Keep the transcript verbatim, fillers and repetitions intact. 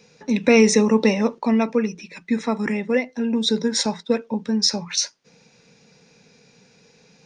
Il paese europeo con la politica più favorevole all'uso del software open source.